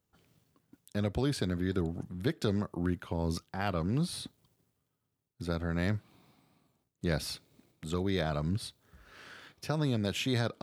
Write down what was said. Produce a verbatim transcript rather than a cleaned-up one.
In a police interview, the victim recalls Adams. Is that her name? Yes. Zoe Adams. Telling him that she had